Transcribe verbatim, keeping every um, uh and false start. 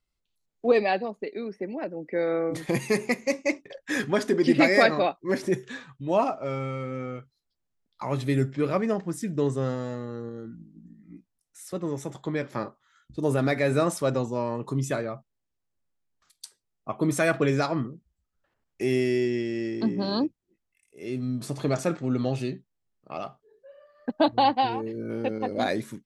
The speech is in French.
Ouais, mais attends, c'est eux ou c'est moi, donc euh... Moi, je te mets tu des fais quoi, barrières. Hein. toi? Moi, je te- Moi euh, alors, je vais le plus rapidement possible dans un... Soit dans un centre commercial, enfin, soit dans un magasin, soit dans un commissariat. Alors, commissariat pour les armes Mhm. et, et centre commercial pour le manger. Voilà. Donc, euh, voilà, il faut...